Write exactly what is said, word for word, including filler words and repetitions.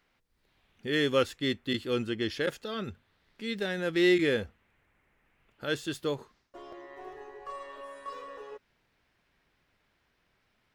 He, was geht dich unser Geschäft an? Geh deiner Wege, heißt es doch.